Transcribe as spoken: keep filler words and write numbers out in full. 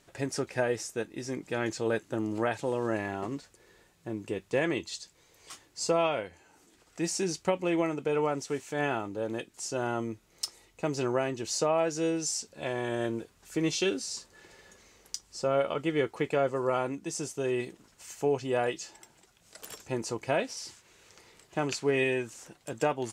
pencil case that isn't going to let them rattle around and get damaged. So this is probably one of the better ones we found, and it um, comes in a range of sizes and finishes. So I'll give you a quick overrun. This is the forty-eight pencil case. Comes with a double